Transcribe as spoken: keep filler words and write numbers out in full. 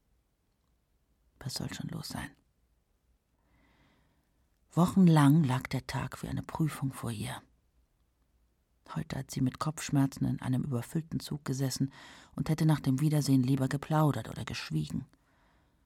Was soll schon los sein? Wochenlang lag der Tag wie eine Prüfung vor ihr. Heute hat sie mit Kopfschmerzen in einem überfüllten Zug gesessen und hätte nach dem Wiedersehen lieber geplaudert oder geschwiegen.